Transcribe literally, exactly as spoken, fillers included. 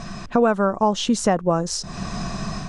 However, all she said was,